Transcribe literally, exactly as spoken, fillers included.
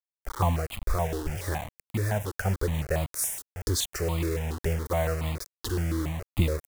how much power we have. You have a company that's destroying the environment through their